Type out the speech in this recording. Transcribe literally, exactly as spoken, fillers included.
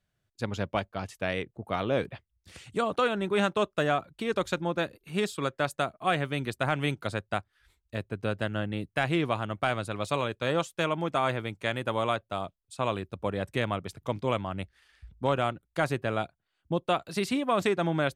semmoiseen paikkaan, että sitä ei kukaan löydä. Joo, toi on niinku ihan totta ja kiitokset muuten Hissulle tästä aihevinkistä. Hän vinkkasi, että, että tuota noin, niin, tämä hiivahan on päivänselvä salaliitto. Ja jos teillä on muita aihevinkkejä, niitä voi laittaa salaliittopodia at gmail piste com tulemaan, niin voidaan käsitellä. Mutta siis hiiva on siitä mun mielestä